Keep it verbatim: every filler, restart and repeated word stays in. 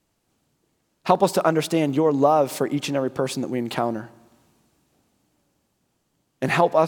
Help us to understand your love for each and every person that we encounter. And help us